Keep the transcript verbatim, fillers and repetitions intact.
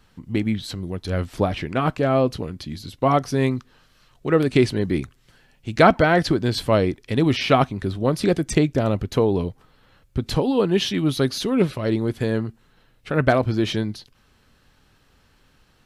Maybe somebody wanted to have flasher knockouts, wanted to use his boxing, whatever the case may be. He got back to it in this fight, and it was shocking because once he got the takedown on Pitolo, Pitolo initially was like sort of fighting with him, trying to battle positions.